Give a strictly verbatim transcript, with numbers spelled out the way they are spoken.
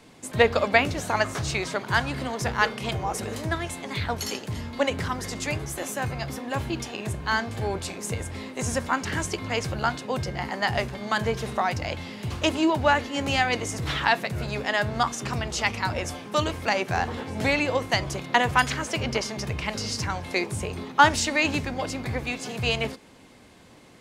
They've got a range of salads to choose from, and you can also add quinoa, so it's nice and healthy. When it comes to drinks, they're serving up some lovely teas and raw juices. This is a fantastic place for lunch or dinner, and they're open Monday to Friday. If you are working in the area, this is perfect for you and a must come and check out. It's full of flavour, really authentic, and a fantastic addition to the Kentish town food scene. I'm Cherie, you've been watching Big Review T V, and if